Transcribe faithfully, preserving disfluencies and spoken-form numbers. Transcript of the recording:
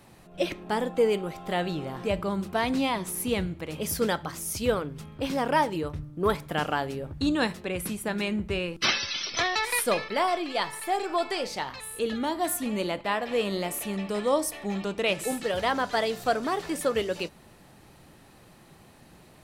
Es parte de nuestra vida. Te acompaña siempre. Es una pasión. Es la radio, nuestra radio. Y no es precisamente... Soplar y hacer botellas. El magazine de la tarde en la ciento dos punto tres. Un programa para informarte sobre lo que